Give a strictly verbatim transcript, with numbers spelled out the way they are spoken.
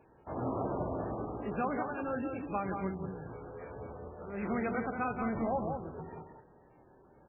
Ich glaube, ich habe eine neue Lieblingsfrage gefunden. Ich komme ja besser klar als von den Hause.